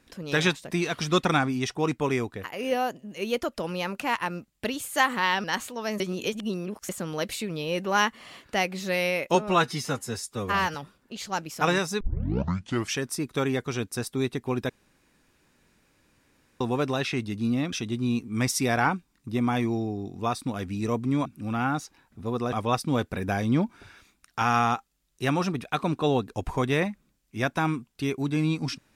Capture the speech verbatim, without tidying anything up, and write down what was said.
To nie Takže ty akože do Trnavy ideš kvôli polievke. Je to tomiamka a prisahám na Slovensku jediný ňuk, som lepšiu nejedla, takže... Oplatí sa cestovať. Áno, išla by som. Ale zase všetci, ktorí akože cestujete kvôli tak... vo vedľajšej dedine, všej dedine Mesiara, kde majú vlastnú aj výrobňu u nás a vlastnú aj predajňu. A ja môžem byť v akomkoľvek obchode, ja tam tie údeny už